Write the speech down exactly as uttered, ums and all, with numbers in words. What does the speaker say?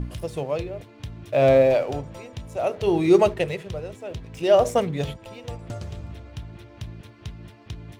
أخ صغير آآ وجيت سألته يومك كان إيه في المدرسة، بتلاقيه أصلًا بيحكي لك